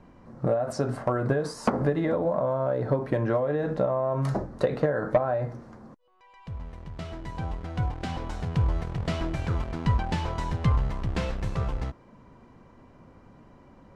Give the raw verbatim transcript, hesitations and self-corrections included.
That's it for this video. Uh, I hope you enjoyed it. Um, take care. Bye.